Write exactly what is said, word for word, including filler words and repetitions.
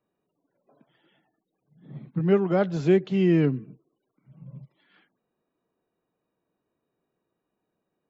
Em primeiro lugar, dizer que